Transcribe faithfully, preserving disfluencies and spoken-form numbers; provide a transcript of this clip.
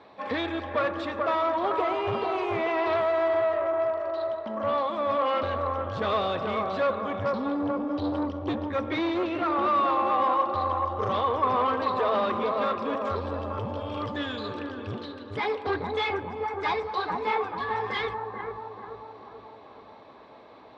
फिर पछताओगे प्राण चाही जब झूठ कबीरा, प्राण चाही जब झूठ। चल उठ चल चल उठ चल चल।